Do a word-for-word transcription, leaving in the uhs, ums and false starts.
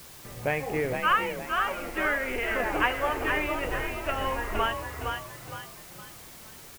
Thank you. Thank I you. love durian. I love durian so much. much.